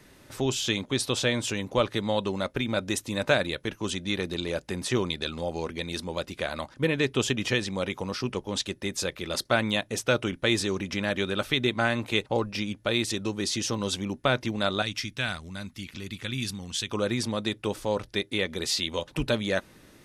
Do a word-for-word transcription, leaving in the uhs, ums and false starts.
fosse in questo senso in qualche modo una prima destinataria, per così dire, delle attenzioni del nuovo organismo vaticano. Benedetto sedicesimo ha riconosciuto con schiettezza che la Spagna è stato il paese originario della fede, ma anche oggi il paese dove si sono sviluppati una laicità, un anticlericalismo, un secolarismo, ha detto, forte e aggressivo. Tuttavia,